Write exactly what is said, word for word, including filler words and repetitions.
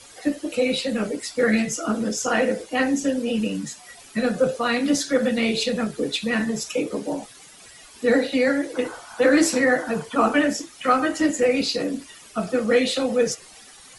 typification of experience on the side of ends and meanings, and of the fine discrimination of which man is capable. There, here, there is here a dramatization of the racial wisdom